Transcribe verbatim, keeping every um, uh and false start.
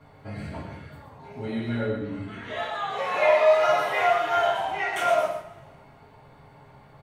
Will you marry me?